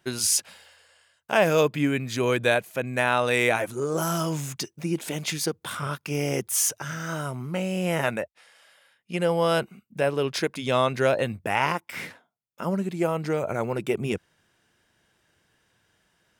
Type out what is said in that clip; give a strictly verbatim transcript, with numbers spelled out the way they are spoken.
I hope you enjoyed that finale. I've loved The Adventures of Pockets. Oh, man. You know what? That little trip to Yondra and back. I want to go to Yondra, and I want to get me a